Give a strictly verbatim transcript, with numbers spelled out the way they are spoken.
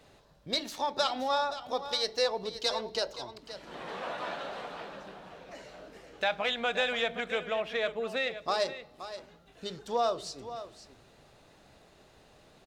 mille francs par mois, propriétaire au bout de quarante-quatre ans. T'as pris le modèle où il n'y a plus que le plancher à poser? Ouais. Puis le toit aussi.